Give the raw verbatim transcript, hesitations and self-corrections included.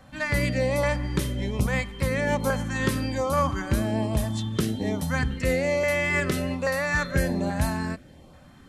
Lady, you make everything go right every day and every night.